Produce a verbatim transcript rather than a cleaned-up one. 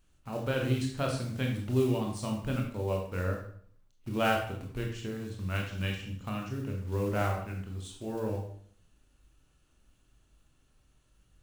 I'll bet he's cussing things blue on some pinnacle up there. He laughed at the picture his imagination conjured and rode out into the swirl.